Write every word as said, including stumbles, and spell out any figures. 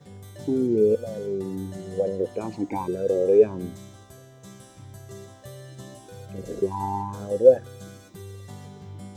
พรุ่งนี้มันวันหยุดราชการแล้วรู้หรือยังมันจะยาวด้วย